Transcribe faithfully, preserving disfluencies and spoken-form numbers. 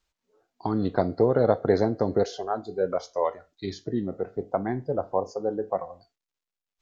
Ogni cantore rappresenta un personaggio della storia e esprime perfettamente la forza delle parole.